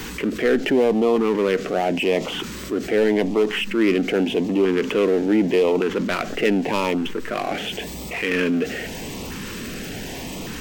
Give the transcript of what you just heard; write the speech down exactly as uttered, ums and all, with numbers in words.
Compared to our mill and overlay projects, repairing a brick street in terms of doing a total rebuild is about ten times the cost. And